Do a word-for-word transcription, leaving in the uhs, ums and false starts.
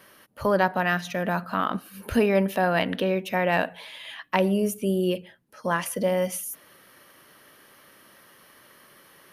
pull it up on astro dot com, put your info in, get your chart out. I use the Placidus